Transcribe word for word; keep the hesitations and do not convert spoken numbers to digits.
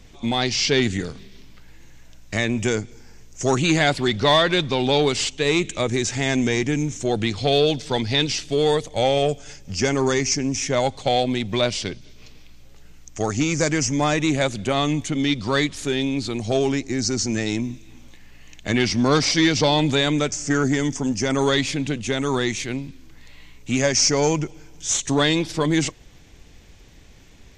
my Savior. And uh, for he hath regarded the low estate of his handmaiden, for behold, from henceforth all generations shall call me blessed. For he that is mighty hath done to me great things, and holy is his name. And his mercy is on them that fear him from generation to generation. He has showed strength from his